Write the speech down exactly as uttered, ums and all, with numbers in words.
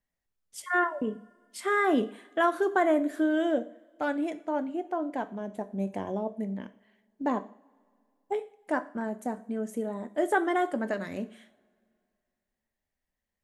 ใช่ใช่แล้วคือประเด็นคือตอนที่ตอนที่ตองกลับมาจากอเมริการอบหนึ่งอะแบบเอ้ยกลับมาจากนิวซีแลนด์เอ้ยจำไม่ได้กลับมาจากไหน